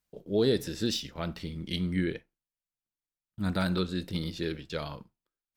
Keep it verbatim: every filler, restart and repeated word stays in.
我也只是喜欢听音乐，那当然都是听一些比较